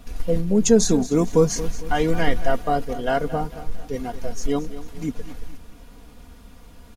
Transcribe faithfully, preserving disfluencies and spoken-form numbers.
En muchos subgrupos hay una etapa de larva de natación libre.